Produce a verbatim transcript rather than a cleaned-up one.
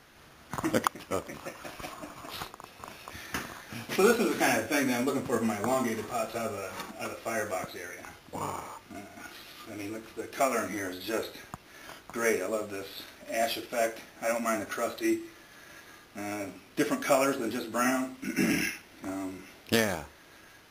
Okay. Okay. So this is the kind of thing that I'm looking for for my elongated pots out of the out of the firebox area. Wow. Uh, I mean, look, the color in here is just great. I love this ash effect. I don't mind the crusty, uh, different colors than just brown. um, yeah.